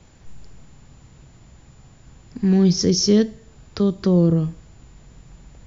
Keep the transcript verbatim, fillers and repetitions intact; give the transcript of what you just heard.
мой сосед тоторо